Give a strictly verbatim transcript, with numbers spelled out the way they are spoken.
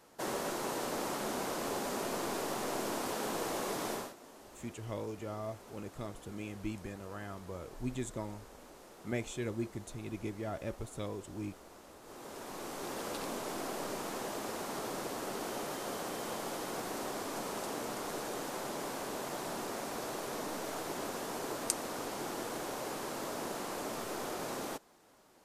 future hold, y'all, when it comes to me and B being around. But we just gonna make sure that we continue to give y'all episodes week.